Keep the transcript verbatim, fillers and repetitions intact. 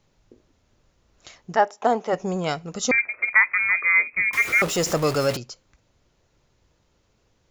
да отстань ты от меня ну почему вообще с тобой говорить